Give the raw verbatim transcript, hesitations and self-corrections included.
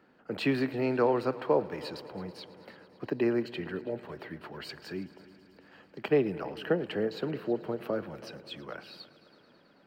On Tuesday, Canadian dollar is up twelve basis points, with the daily exchange rate one point three four six eight. The Canadian dollar is currently trading at seventy-four point five one cents U S.